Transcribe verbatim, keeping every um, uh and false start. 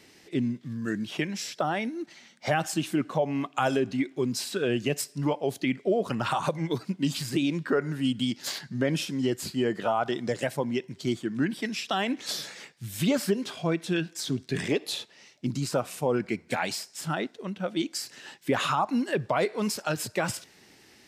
in Münchenstein. Herzlich willkommen alle, die uns äh, jetzt nur auf den Ohren haben und nicht sehen können, wie die Menschen jetzt hier gerade in der reformierten Kirche Münchenstein. Wir sind heute zu dritt in dieser Folge Geistzeit unterwegs. Wir haben bei uns als Gast